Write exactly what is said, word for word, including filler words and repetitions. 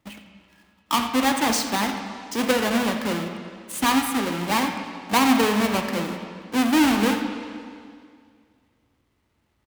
Akbura Taşberk, cigarını yakayım. Sen salın gel, ben boyuna bakayım. Uzun olur,